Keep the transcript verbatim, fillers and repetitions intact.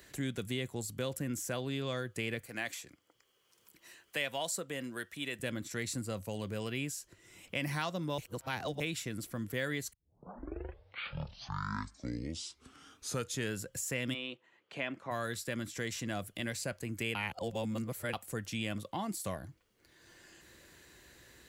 through the vehicle's built-in cellular data connection. There have also been repeated demonstrations of vulnerabilities and how the multiple applications from various vehicles, such as Sammy Kamkar's demonstration of intercepting data for G M's OnStar.